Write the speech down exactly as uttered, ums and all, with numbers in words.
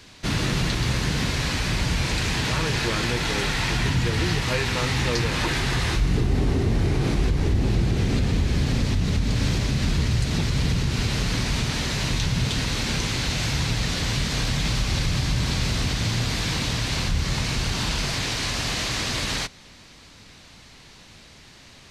나는 그거 안 낼 거예요. 진짜 혼자 가겠다는 생각을.